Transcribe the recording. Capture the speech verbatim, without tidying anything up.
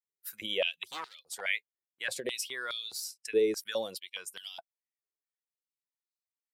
the uh, the heroes, right? Yesterday's heroes, today's villains, because they're not